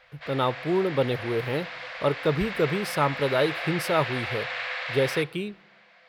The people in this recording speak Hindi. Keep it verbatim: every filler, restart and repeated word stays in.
तनावपूर्ण बने हुए हैं और कभी कभी सांप्रदायिक हिंसा हुई है, जैसे कि